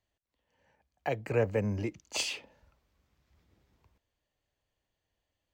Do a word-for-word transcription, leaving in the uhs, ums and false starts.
Agrevenlich.